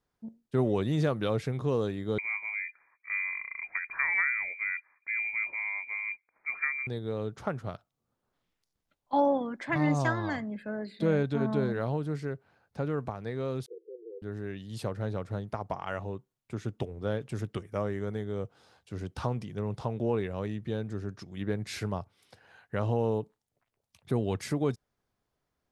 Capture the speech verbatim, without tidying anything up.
就是我印象比较深刻的一个，那个串串。哦，串串香嘛，啊，你说的是？对对对，嗯然后就是他就是把那个就是一小串小串一大把，然后就是懂在就是怼到一个那个就是汤底那种汤锅里，然后一边就是煮一边吃嘛。然后就我吃过